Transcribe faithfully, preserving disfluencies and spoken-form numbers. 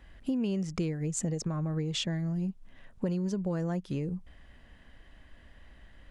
"He means dearie," said his mama reassuringly. "When he was a boy like you."